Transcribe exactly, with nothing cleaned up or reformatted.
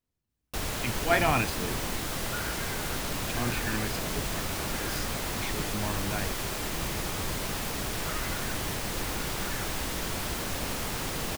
And quite honestly, I'm sharing myself with part of this show tomorrow night.